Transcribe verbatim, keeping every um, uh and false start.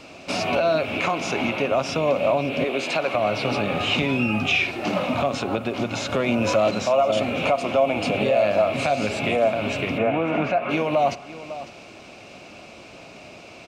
Uh, concert you did, I saw it on, it was televised, wasn't it? A huge concert with the, with the screens either side. Oh, that was from Castle Donington. Yeah, yeah. Fabulous gig, yeah. Fabulous gig. Yeah. Was that your last